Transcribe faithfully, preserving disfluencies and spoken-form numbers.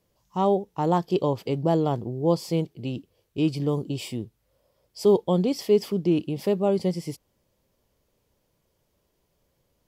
how Alake of Egbaland worsened the age-long issue. So on this fateful day in February twenty sixteen,